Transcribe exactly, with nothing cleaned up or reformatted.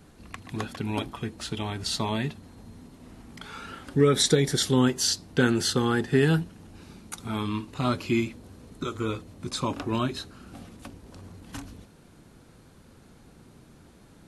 left and right clicks at either side. Row of status lights down the side here, um, power key at the, the top right.